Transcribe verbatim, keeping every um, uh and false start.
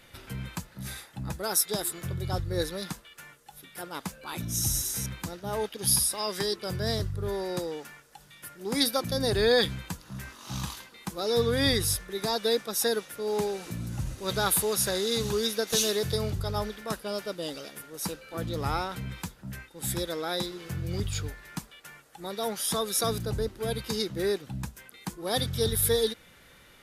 Abraço, Jeff, muito obrigado mesmo, hein? Fica na paz. Mandar outro salve aí também pro Luiz da Tenerê. Valeu, Luiz, obrigado aí, parceiro, por, por dar força aí. Luiz da Tenerê tem um canal muito bacana também, galera. Você pode ir lá, confira lá e muito show. Mandar um salve, salve também pro Eric Ribeiro. O Eric, ele fez... Ele